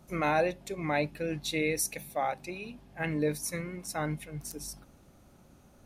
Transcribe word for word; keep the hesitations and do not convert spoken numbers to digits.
Married to Michael J. Scafati and lives in San Francisco.